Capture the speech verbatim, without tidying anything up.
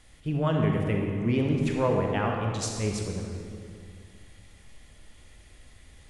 He wondered if they would really throw it out into space with him.